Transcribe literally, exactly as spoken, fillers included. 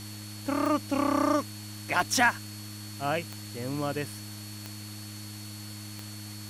トゥルトゥルガチャ。はい、電話です。